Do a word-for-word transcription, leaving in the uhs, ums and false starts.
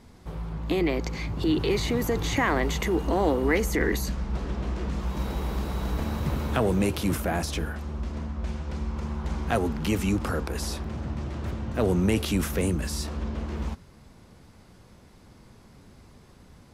In it, he issues a challenge to all racers. I will make you faster. I will give you purpose. I will make you famous.